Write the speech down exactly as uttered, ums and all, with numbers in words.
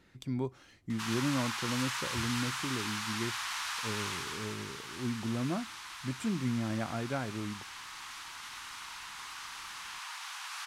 Kim bu yüzlerin ortalaması alınmasıyla ilgili e, e, uygulama bütün dünyaya ayrı ayrı uygulama.